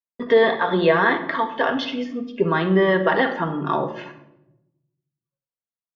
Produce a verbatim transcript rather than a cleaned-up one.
Areal kaufte anschließend die Gemeinde Wallerfangen auf.